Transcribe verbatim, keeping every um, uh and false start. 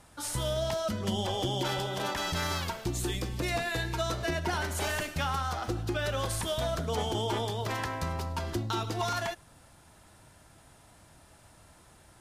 Solo, sintiéndote tan cerca, pero solo. Aguarda.